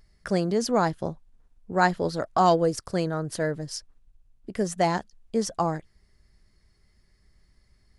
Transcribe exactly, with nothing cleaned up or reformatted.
cleaned his rifle. Rifles are always clean on service, because that is art.